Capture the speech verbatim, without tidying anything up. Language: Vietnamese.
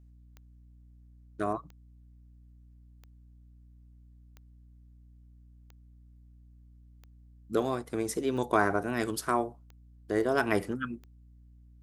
Đó. Đúng rồi, thì mình sẽ đi mua quà vào cái ngày hôm sau. Đấy, đó là ngày thứ năm.